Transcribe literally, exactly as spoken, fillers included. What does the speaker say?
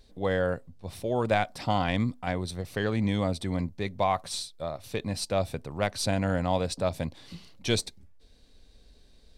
where before that time, I was fairly new. I was doing big box uh, fitness stuff at the rec center and all this stuff, and just